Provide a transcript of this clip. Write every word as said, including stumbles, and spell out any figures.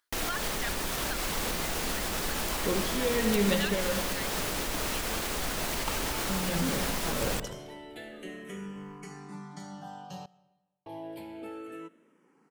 Here, new material.